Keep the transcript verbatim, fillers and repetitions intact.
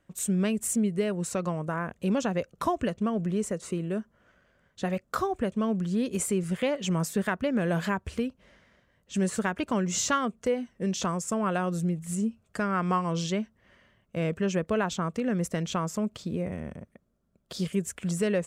Tu m'intimidais au secondaire. Et moi, j'avais complètement oublié cette fille-là. J'avais complètement oublié. Et c'est vrai, je m'en suis rappelé, me le rappeler. Je me suis rappelé qu'on lui chantait une chanson à l'heure du midi quand elle mangeait. Euh, puis là, je vais pas la chanter, là, mais c'était une chanson qui, euh, qui ridiculisait le